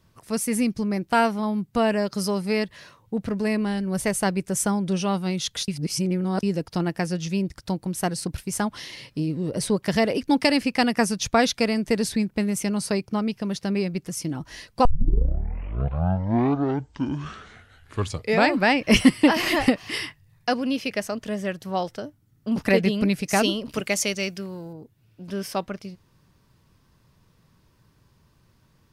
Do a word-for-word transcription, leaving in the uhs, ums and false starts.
que vocês implementavam para resolver o problema no acesso à habitação dos jovens que estão no ensino na vida, que estão na casa dos vinte, que estão a começar a sua profissão e a sua carreira e que não querem ficar na casa dos pais, querem ter a sua independência não só económica, mas também habitacional. Qual... Força. Bem, bem. A bonificação, trazer de volta um o crédito bonificado? Sim, porque essa ideia do, de só partir